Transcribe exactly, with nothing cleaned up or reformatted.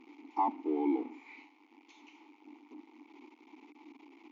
Apollo.